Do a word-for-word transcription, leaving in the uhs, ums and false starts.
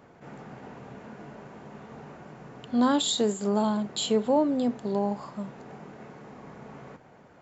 наши зла чего мне плохо